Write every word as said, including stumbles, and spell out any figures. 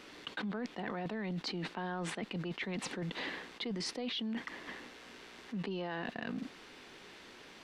convert that rather into files that can be transferred to the station via um,